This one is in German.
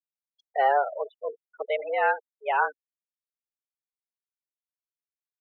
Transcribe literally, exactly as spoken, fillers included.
Äh, und, und von dem her, ja,